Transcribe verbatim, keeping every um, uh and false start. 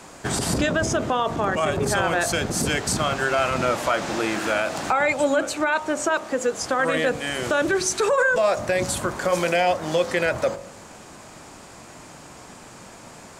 Give us a ballpark but if you have it. Someone said six hundred. I don't know if I believe that. All right, well, let's wrap this up because it's starting Brand to new. thunderstorm. Thanks for coming out and looking at the